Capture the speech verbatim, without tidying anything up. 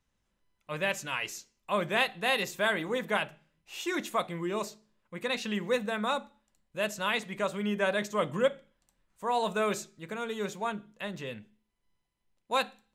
Oh, that's nice. Oh, that that is very... We've got huge fucking wheels. We can actually width them up. That's nice, because we need that extra grip. For all of those, you can only use one engine. What?